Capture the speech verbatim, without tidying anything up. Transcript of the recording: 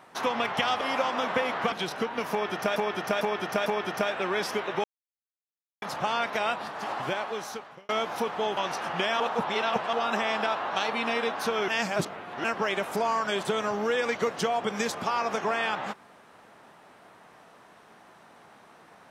On McGovern on the big, but just couldn't afford to take, afford to take, afford to take, afford to take the risk at the ball. Parker, that was superb football. Now it will be up one hand up, maybe needed two. Has Breeder Florin, who's doing a really good job in this part of the ground.